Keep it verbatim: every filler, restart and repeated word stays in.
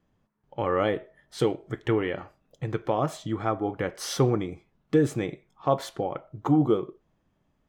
All right. So, Victoria, in the past, you have worked at Sony, Disney, HubSpot, Google.